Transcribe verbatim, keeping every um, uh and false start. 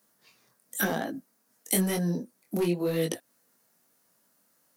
Uh, and then we would